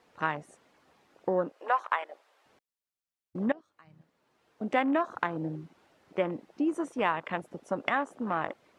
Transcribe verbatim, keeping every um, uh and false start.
Preis. Und noch einen. Noch einen. Und dann noch einen. Denn dieses Jahr kannst du zum ersten Mal